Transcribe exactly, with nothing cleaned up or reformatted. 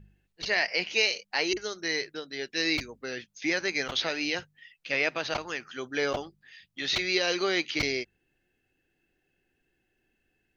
O sea, es que ahí es donde, donde yo te digo, pero fíjate que no sabía qué había pasado con el Club León. Yo sí vi algo de que